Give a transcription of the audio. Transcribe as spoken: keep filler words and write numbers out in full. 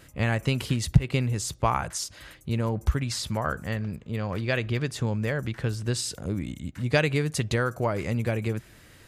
And I think he's picking his spots, you know, pretty smart. And, you know, you got to give it to him there because this, uh, you got to give it to Derek White and you got to give it